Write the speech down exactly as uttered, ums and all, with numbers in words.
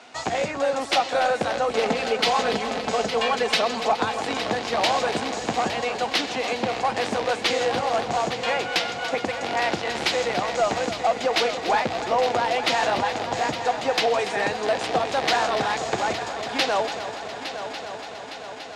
Hey, little suckers, I know you hear me calling you, but you wanted something, but I see that you're all into. Frontin' ain't no future in your frontin', so let's get it on. Marvin Gaye, take the cash and sit it on the hood of your wick-wack, low-riding Cadillac. Back up your boys and let's start the battle act like, you know.